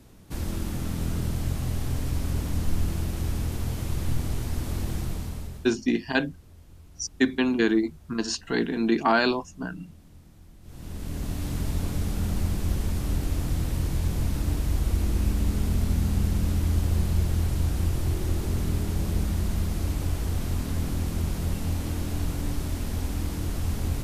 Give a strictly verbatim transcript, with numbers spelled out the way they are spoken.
Is the head stipendiary magistrate in the Isle of Man.